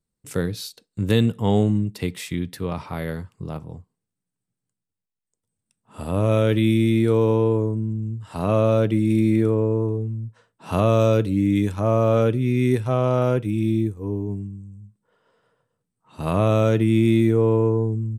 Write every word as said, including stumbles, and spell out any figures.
first, then Om takes you to a higher level. Hari Om, Hari Om, Hari Hari Hari Om. Hari Om,